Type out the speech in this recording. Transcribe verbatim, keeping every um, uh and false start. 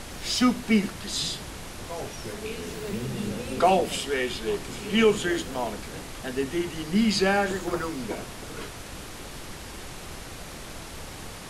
Soepiertjes. Kalfsvleeslippers. Heel zuist manneke. En dat deed hij niet zeggen, gewoon noemde dat.